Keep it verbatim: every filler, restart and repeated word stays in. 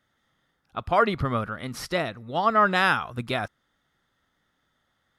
A party promoter instead. Juan Arnau, the guest.